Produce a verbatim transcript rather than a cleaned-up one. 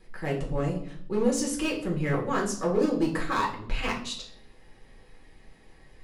cried the boy. "We must escape from here at once, or we will be caught and patched."